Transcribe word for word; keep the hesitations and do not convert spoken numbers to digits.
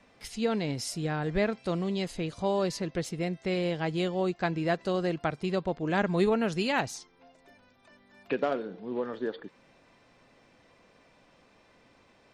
Y a Alberto Núñez Feijóo es el presidente gallego y candidato del Partido Popular. Muy buenos días. ¿Qué tal? Muy buenos días, Cristina.